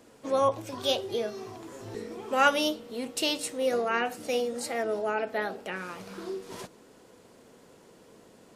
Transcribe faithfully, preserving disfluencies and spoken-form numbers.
Won't forget you. Mommy, you teach me a lot of things and a lot about God.